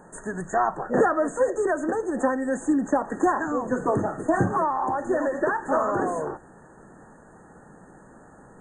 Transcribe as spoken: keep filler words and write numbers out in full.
to the chopper. Yeah, but if Freaky doesn't make it in time, you're going to see me chop the cat. No, just don't touch it. Oh, I can't make that promise.